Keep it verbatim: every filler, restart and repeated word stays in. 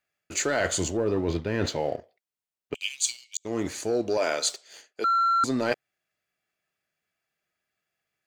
The tracks was where there was a dance hall. The dance hall was going full blast. It was a night.